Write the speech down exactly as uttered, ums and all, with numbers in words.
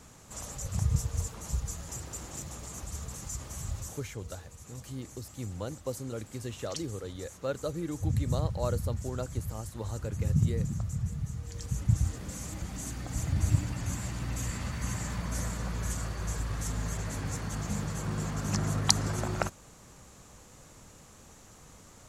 خوش ہوتا ہے کیونکہ اس کی من پسند لڑکی سے شادی ہو رہی ہے۔ پر تبھی روکو کی ماں اور سمپورنا کی ساس وہاں کر کہتی ہے